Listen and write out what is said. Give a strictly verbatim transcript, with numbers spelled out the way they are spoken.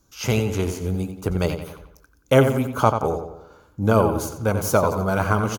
changes you need to make. Every couple knows themselves, no matter how much